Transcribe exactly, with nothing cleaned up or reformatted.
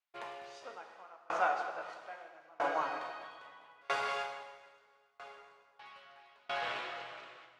Still not going up as us, but that's better than level one.